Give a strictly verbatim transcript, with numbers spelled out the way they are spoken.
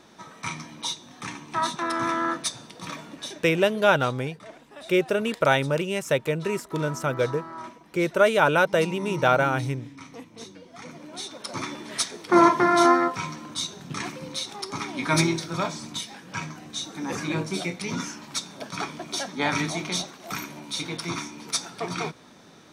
तेलंगाना में केतिरनि ई प्राइमरी ऐं सेकेंडरी स्कूलनि सां गॾु केतिरा ई आला तइलीमी इदारा आहिनि।